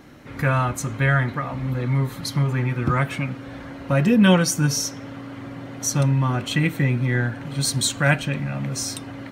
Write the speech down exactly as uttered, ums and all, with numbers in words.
Uh, it's a bearing problem. They move smoothly in either direction. But I did notice this, some uh, chafing here, just some scratching on this